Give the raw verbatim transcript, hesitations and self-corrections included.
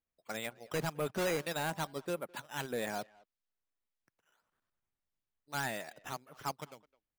อะไรเงี้ยผมเคยทำเบอร์เกอร์เองด้วยนะทำเบอร์เกอร์แบบทั้งอันเลยครับไม่ทำทำขนม